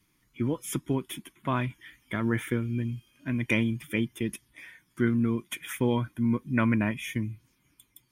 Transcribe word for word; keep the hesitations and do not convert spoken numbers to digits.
He was supported by Gary Filmon and again defeated Bruinooge for the nomination.